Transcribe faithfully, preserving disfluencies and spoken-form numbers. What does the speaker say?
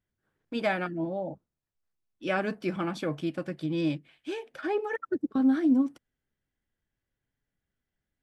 みたいなのをやるっていう話を聞いたときに、え、タイムラグとかないのって